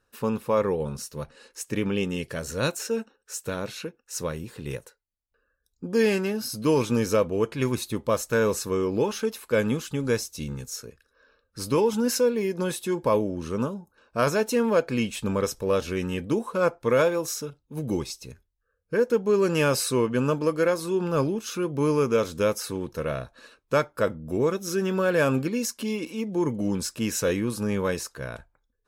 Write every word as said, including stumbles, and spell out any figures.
фанфаронство, стремление казаться старше своих лет. Дэнни с должной заботливостью поставил свою лошадь в конюшню гостиницы. С должной солидностью поужинал, а затем в отличном расположении духа отправился в гости. Это было не особенно благоразумно, лучше было дождаться утра, так как город занимали английские и бургундские союзные войска.